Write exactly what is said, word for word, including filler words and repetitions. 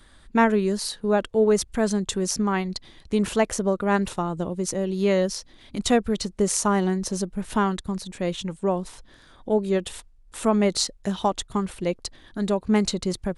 Marius, who had always present to his mind the inflexible grandfather of his early years, interpreted this silence as a profound concentration of wrath, augured f- from it a hot conflict, and augmented his pre-